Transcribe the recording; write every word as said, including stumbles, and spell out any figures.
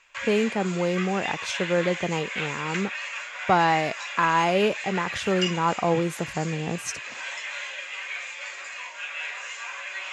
think I'm way more extroverted than I am, but I am actually not always the friendliest.